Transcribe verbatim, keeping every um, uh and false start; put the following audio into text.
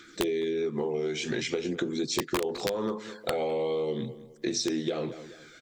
Bon, j'imagine que vous étiez que entre hommes, euh, et c'est il y a un